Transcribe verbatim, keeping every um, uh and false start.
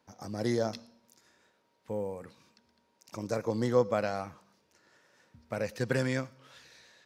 a María por contar conmigo para, para este premio.